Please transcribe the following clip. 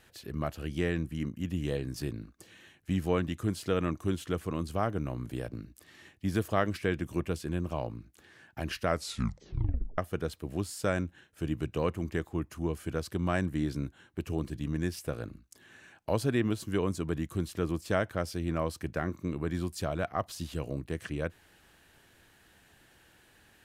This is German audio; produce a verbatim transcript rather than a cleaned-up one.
im materiellen wie im ideellen Sinn? Wie wollen die Künstlerinnen und Künstler von uns wahrgenommen werden? Diese Fragen stellte Grütters in den Raum. Ein Staatsziel schaffe das Bewusstsein für die Bedeutung der Kultur für das Gemeinwesen, betonte die Ministerin. Außerdem müssen wir uns über die Künstlersozialkasse hinaus Gedanken über die soziale Absicherung der Kreativität